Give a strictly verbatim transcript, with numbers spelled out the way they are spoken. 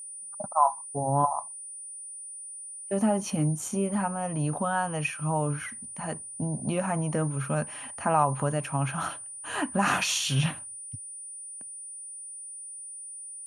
我就他的前妻，他们离婚案的时候，是他嗯，约翰尼德普说他老婆在床上拉屎。